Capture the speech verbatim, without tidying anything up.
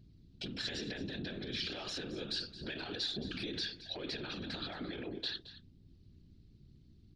Die Präsidentin der Milchstraße wird, wenn alles gut geht, heute Nachmittag angelobt.